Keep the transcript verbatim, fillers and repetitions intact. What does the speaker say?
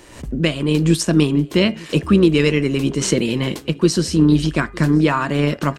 bene, giustamente, e quindi di avere delle vite serene, e questo significa cambiare proprio